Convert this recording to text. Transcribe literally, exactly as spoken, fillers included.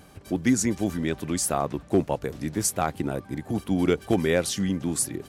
O desenvolvimento do Estado, com papel de destaque na agricultura, comércio e indústria.